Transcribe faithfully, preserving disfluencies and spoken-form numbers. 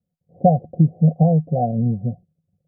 Facts and outlines.